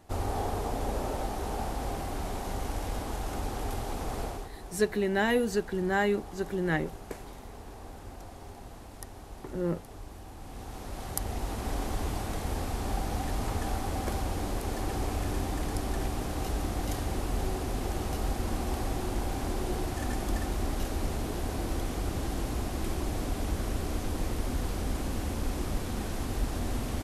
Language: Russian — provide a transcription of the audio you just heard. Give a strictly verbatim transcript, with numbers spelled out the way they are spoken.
Заклинаю, заклинаю, заклинаю.